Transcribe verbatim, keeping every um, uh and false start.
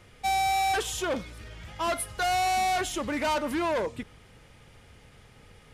Alto Obrigado, viu? Que